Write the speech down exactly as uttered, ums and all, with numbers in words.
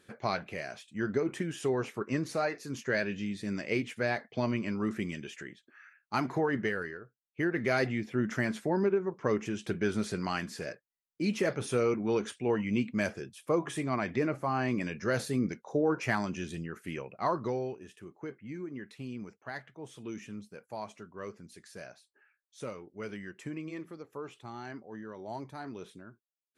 Podcast, your go-to source for insights and strategies in the H V A C, plumbing, and roofing industries. I'm Corey Barrier, here to guide you through transformative approaches to business and mindset. Each episode will explore unique methods, focusing on identifying and addressing the core challenges in your field. Our goal is to equip you and your team with practical solutions that foster growth and success. So, whether you're tuning in for the first time or you're a longtime listener,